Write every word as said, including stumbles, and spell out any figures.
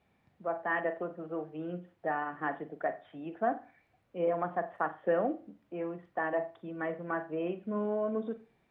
Boa tarde a todos os ouvintes da Rádio Educativa. É uma satisfação eu estar aqui mais uma vez no, no